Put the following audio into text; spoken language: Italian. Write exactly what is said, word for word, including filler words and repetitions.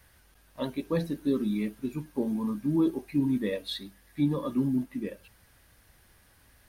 Anche queste teorie presuppongono due o più universi, fino ad un multiverso.